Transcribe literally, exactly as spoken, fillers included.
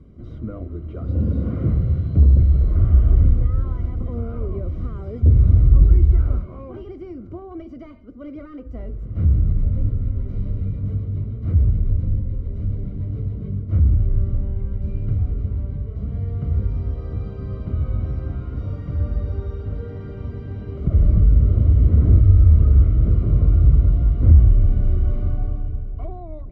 Smell the justice. Now I have all your powers. Alicia! Oh. What are you going to do? Bore me to death with one of your anecdotes?